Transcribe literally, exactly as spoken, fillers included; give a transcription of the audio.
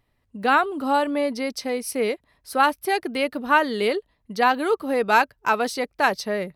गाम घरमे जे छै से स्वास्थ्यक देखभाल लेल जागरूक होयबाक आवश्यकता छै।